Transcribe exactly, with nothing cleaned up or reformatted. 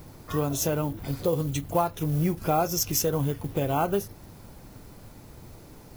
serão em torno de quatro mil casas que serão recuperadas.